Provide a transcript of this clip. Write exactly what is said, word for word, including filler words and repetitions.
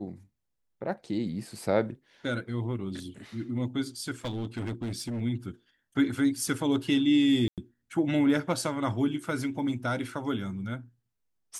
Pô, pra que isso, sabe? Cara, é horroroso. E uma coisa que você falou que eu reconheci muito foi, foi que você falou que ele. Tipo, uma mulher passava na rua e ele fazia um comentário e ficava olhando, né?